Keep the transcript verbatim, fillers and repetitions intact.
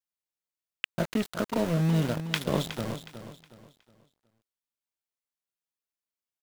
А ты из какого мира создан?